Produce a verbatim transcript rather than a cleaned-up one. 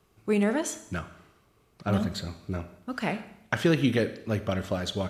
Were you nervous? No. I don't no? think so. No. Okay. I feel like you get like butterflies walking